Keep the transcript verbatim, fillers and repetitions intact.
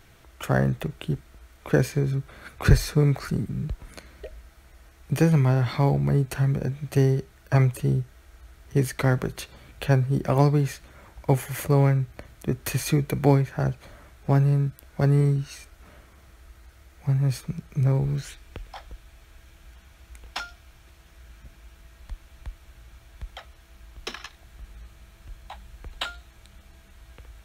trying to keep classroom, classroom clean. It doesn't matter how many times a day empty his garbage can, he always overflowing the tissue the boy has one in one his one his nose.